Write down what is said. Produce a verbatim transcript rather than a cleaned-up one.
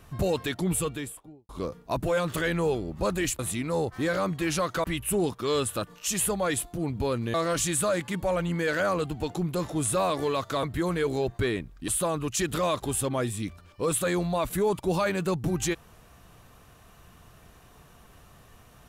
Bote, cum să descurcă? Apoi antrenorul. Bă, deci Zino, eram deja ca pițurcă ăsta. Ce să mai spun, bă, ne? Arașiza echipa la nimereală după cum dă cu zarul la campioni europeni. E Sandu, ce dracu să mai zic? Ăsta e un mafiot cu haine de buget.